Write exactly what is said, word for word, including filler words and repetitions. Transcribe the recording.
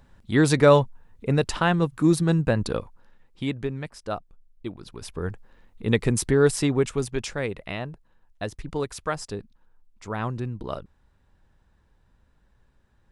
Years ago, in the time of Guzman Bento, he had been mixed up, it was whispered, in a conspiracy which was betrayed and, as people expressed it, drowned in blood.